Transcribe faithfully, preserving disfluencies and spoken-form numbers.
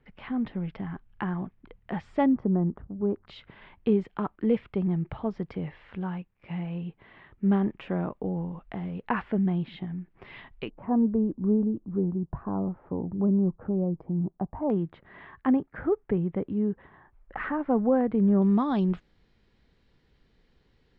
counter it out, a sentiment which is uplifting and positive, like a mantra or a affirmation. It can be really, really powerful when you're creating a page. And it could be that you have a word in your mind